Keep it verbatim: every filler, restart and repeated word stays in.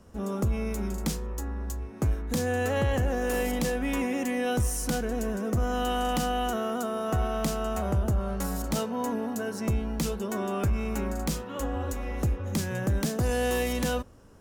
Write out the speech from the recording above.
Öyle bir yaz sarıman همون از این جدایی